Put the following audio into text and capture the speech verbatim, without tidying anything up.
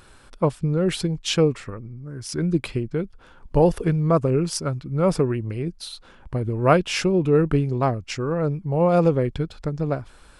of nursing children is indicated both in mothers and nursery maids by the right shoulder being larger and more elevated than the left.